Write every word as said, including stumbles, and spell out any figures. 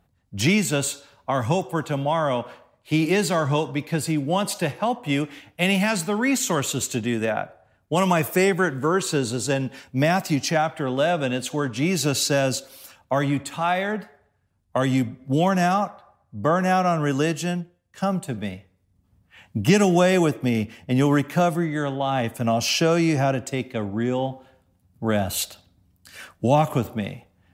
Jesus, our hope for tomorrow, He is our hope because He wants to help you and He has the resources to do that. One of my favorite verses is in Matthew chapter eleven. It's where Jesus says, "Are you tired? Are you worn out? Burn out on religion? Come to me. Get away with me and you'll recover your life and I'll show you how to take a real rest. Walk with me.